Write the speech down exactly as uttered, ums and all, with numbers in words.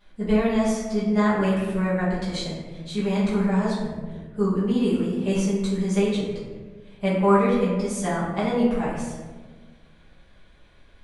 The Baroness did not wait for a repetition. She ran to her husband, who immediately hastened to his agent and ordered him to sell at any price.